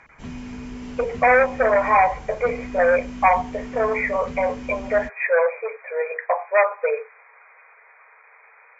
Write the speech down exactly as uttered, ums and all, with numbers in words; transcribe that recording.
It also has a display of the social and industrial history of rugby.